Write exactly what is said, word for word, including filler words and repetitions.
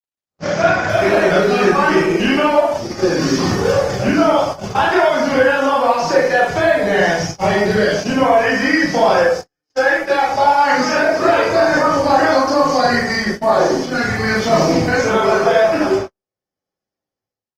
You know? You know, I can always do the hand level. I'll shake that fang dance. I can do this. You know what these easy part is? Shake that fine. Shake that fang. I'm talking about these easy parts. You're going to get me in trouble.